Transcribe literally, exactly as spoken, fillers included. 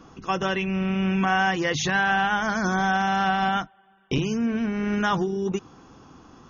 ഖദറിൻ മാ യശാ ഇന്നഹു